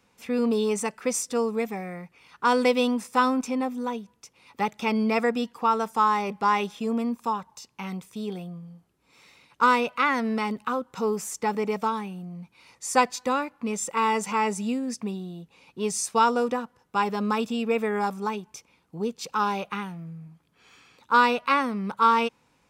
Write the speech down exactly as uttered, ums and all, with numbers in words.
Through me is a crystal river, a living fountain of light that can never be qualified by human thought and feeling. I am an outpost of the divine. Such darkness as has used me is swallowed up by the mighty river of light, which I am. I am, I